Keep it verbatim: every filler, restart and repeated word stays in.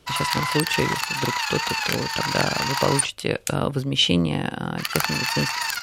В частном случае, если вдруг кто-то, то тогда вы получите возмещение тех медицинских